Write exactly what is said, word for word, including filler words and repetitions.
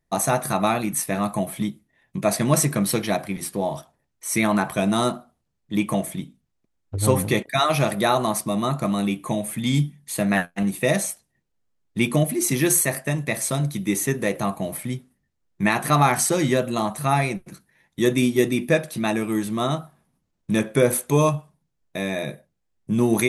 passer à travers les différents conflits. Parce que moi, c'est comme ça que j'ai appris l'histoire. C'est en apprenant les conflits. Sauf que Mhm. quand je regarde en ce moment comment les conflits se manifestent, les conflits, c'est juste certaines personnes qui décident d'être en conflit. Mais à travers ça, il y a de l'entraide. Il y a des, il y a des peuples qui, malheureusement, ne peuvent pas euh, nourrir